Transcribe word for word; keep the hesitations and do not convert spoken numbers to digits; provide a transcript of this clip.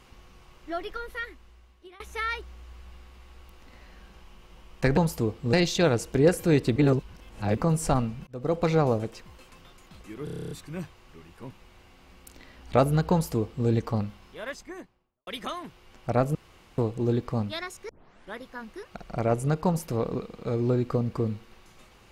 Знакомству. Да, еще раз приветствую тебя, Айкон-сан. Добро пожаловать. Рад знакомству, Лоликон. Рад знакомству, Лоликон. Рад знакомству, Лоликон-кун.